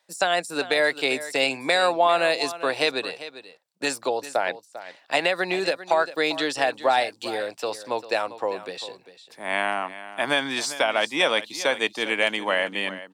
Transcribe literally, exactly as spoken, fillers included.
signs to the barricades saying marijuana is prohibited. This gold sign. I never knew that park rangers had riot gear until Smokedown Prohibition. Damn. And then just that idea, like you said, they did it anyway. I mean,